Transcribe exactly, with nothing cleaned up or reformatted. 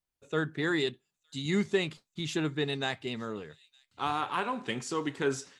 third period. Do you think he should have been in that game earlier? Uh, I don't think so, because